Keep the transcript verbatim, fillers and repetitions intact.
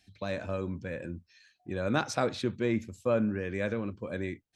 play at home a bit, and you know, and that's how it should be, for fun, really. I don't want to put any